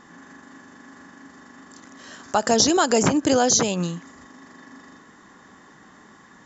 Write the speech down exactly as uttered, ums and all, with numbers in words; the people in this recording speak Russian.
покажи магазин приложений